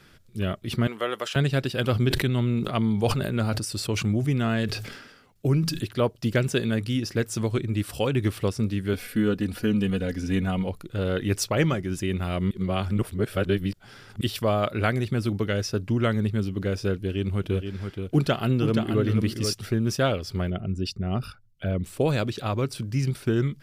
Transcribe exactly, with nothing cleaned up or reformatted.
Ja, ich meine, weil wahrscheinlich hatte ich einfach mitgenommen, am Wochenende hattest du Social Movie Night und ich glaube, die ganze Energie ist letzte Woche in die Freude geflossen, die wir für den Film, den wir da gesehen haben, auch äh, jetzt zweimal gesehen haben. Ich war lange nicht mehr so begeistert, du lange nicht mehr so begeistert. Wir reden heute, wir reden heute unter anderem unter über anderem den wichtigsten über Film des Jahres, meiner Ansicht nach. Ähm, vorher habe ich aber zu diesem Film